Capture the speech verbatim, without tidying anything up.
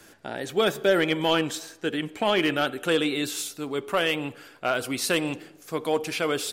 Uh, it's worth bearing in mind that implied in that clearly is that we're praying uh, as we sing for God to show us